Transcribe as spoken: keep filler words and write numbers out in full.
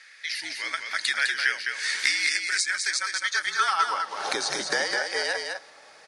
chuva, né? Aqui na região. E representa exatamente a vinda da água. Quer dizer, a ideia é